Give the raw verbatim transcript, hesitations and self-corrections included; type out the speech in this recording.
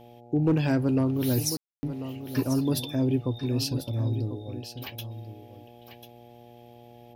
Women have a longer lifespan than almost every population around the world.